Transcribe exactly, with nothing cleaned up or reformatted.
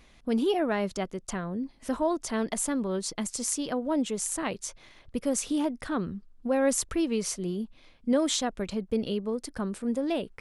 When he arrived at the town, the whole town assembled as to see a wondrous sight, because he had come, whereas previously no shepherd had been able to come from the lake.